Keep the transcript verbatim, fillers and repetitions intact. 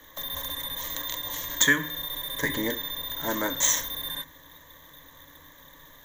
Two? Taking it. I meant...